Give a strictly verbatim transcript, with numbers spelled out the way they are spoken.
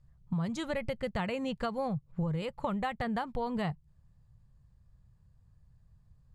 மஞ்சு விரட்டுக்கு தடை நீக்கவும் ஒரே கொண்டாட்டம்தான் போங்க.